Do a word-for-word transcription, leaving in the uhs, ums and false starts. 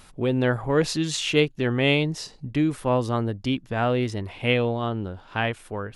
When their horses shake their manes, dew falls on the deep valleys and hail on the high forests.